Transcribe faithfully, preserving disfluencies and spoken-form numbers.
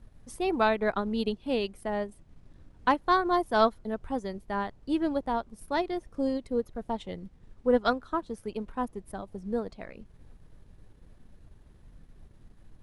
The same writer on meeting Haig says, I found myself in a presence that, even without the slightest clue to its profession, would have unconsciously impressed itself as military.